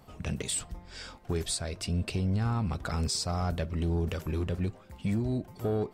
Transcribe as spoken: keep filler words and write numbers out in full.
dandeessu. Websaayitiin keenya maqaansaa w w w dot u o